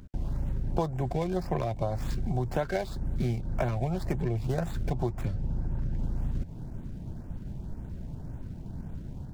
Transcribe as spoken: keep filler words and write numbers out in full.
Pot dur coll o solapes, butxaques i, en algunes tipologies, caputxa.